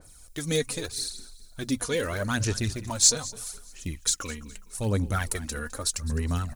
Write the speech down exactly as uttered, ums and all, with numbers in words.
Give me a kiss. I declare I am agitated myself, she exclaimed, falling back into her customary manner.